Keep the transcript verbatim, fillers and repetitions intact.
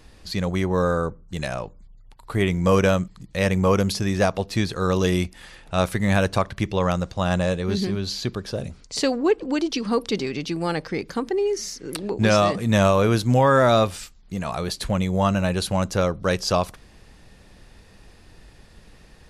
So, you know, we were, you know, creating modem, adding modems to these Apple twos early, uh, figuring out how to talk to people around the planet. It was mm-hmm. it was super exciting. So what what did you hope to do? Did you want to create companies? What no, was no. It was more of, you know, I was twenty-one and I just wanted to write software.